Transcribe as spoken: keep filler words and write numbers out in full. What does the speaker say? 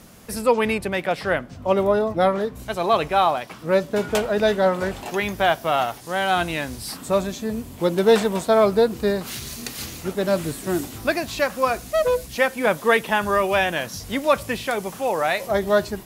This is all we need to make our shrimp. Olive oil, garlic. That's a lot of garlic. Red pepper, I like garlic. Green pepper, red onions. Sausage. When the vegetables are al dente, you can add the shrimp. Look at Chef work. Chef, you have great camera awareness. You've watched this show before, right? I watched it